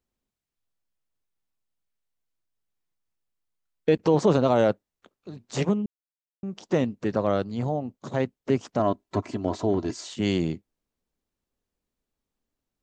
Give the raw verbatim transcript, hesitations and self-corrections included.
えっと、そうですね。だから、自分起点って、だから日本帰ってきたの時もそうですし、